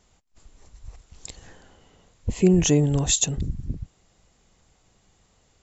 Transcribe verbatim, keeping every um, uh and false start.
фильм джейн остин